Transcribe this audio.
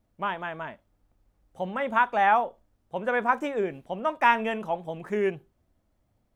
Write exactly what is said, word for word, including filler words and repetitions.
ไม่ไม่ไม่ผมไม่พักแล้วผมจะไปพักที่อื่นผมต้องการเงินของผมคืน